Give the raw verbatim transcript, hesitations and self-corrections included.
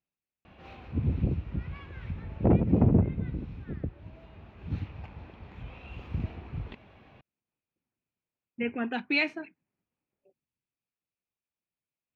¿De cuántas piezas?